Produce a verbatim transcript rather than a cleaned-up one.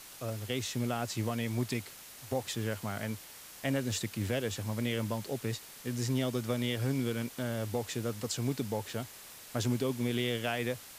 een race simulatie, wanneer moet ik boksen, zeg maar. En, en net een stukje verder, zeg maar, wanneer een band op is. Het is niet altijd wanneer hun willen uh, boksen, dat, dat ze moeten boksen. Maar ze moeten ook weer leren rijden